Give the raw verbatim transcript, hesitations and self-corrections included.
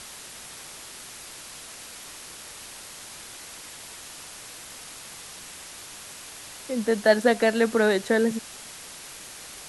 Intentar sacarle provecho a las